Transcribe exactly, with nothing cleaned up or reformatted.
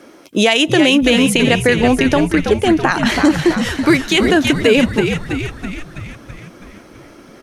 E aí também e aí, vem sempre a pergunta, então por que tentar? Por que tanto tempo?